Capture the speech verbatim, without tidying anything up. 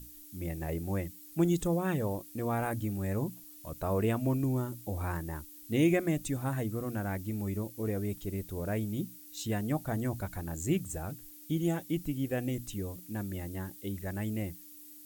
mĩena ĩmwe. Mũnyito wayo nĩ wa rangi mwerũ o ta ũrĩa mũnua ũhana. Nĩ igemetio haha igũrũ na rangi mũirũ ũrĩa wĩkĩrĩtwo raini cia nyoka nyoka kana zigzag iria itigithanĩtio na mĩanya ĩiganaine.